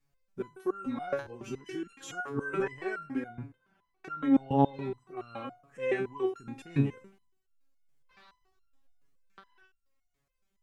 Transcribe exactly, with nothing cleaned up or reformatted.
the first miles of the server, they have been coming along uh, and will continue.